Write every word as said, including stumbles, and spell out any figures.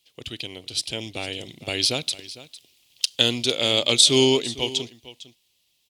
what we can understand by um, by that, and uh, also important